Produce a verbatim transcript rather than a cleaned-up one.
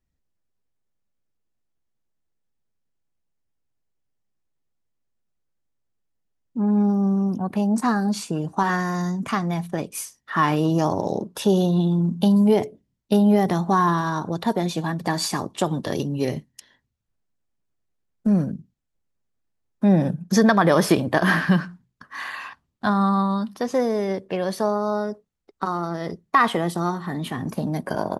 嗯，我平常喜欢看 Netflix，还有听音乐。音乐的话，我特别喜欢比较小众的音乐，嗯嗯，不是那么流行的。嗯，就是比如说，呃，大学的时候很喜欢听那个